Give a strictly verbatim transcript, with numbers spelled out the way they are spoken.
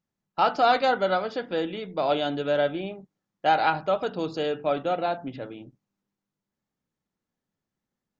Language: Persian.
حتی اگر به روش فعلی به آینده برویم، در اهداف توسعه پایدار رد می‌شویم.